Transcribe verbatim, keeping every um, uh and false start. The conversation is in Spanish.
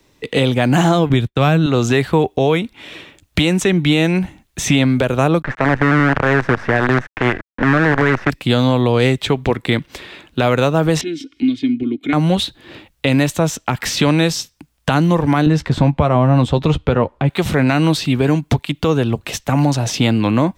el ganado virtual los dejo hoy. Piensen bien si en verdad lo que están haciendo en redes sociales, que no les voy a decir que yo no lo he hecho, porque la verdad a veces nos involucramos en estas acciones tan normales que son para ahora nosotros, pero hay que frenarnos y ver un poquito de lo que estamos haciendo, ¿no?